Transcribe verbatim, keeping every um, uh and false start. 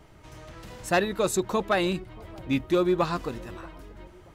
शारीरिक सुख पाई द्वितीय विवाह करदेला।